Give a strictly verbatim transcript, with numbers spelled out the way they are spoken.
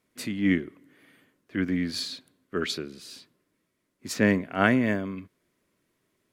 to you through these verses. He's saying, I am